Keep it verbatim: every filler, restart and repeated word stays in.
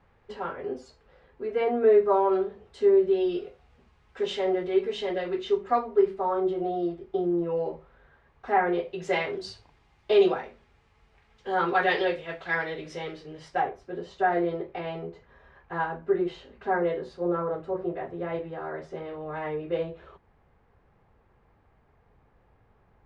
tones. We then move on to the crescendo decrescendo, which you'll probably find you need in your clarinet exams anyway. Um, I don't know if you have clarinet exams in the States, but Australian and uh, British clarinetists will know what I'm talking about, the A B R S M or A M E B.